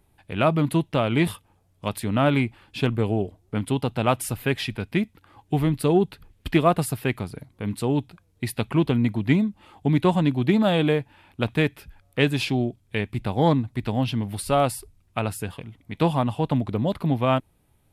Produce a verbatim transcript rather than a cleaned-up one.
אלא באמצעות תהליך רציונלי של ברור, באמצעות הטלת ספק שיטתית ובאמצעות פתירת הספק הזה, באמצעות הסתכלות על ניגודים, ומתוך הניגודים האלה לתת איזשהו אה, פתרון, פתרון שמבוסס על השכל. מתוך ההנחות המוקדמות כמובן,